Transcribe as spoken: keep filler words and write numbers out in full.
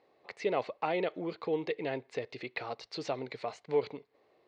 Aktien auf einer Urkunde in ein Zertifikat zusammengefasst wurden.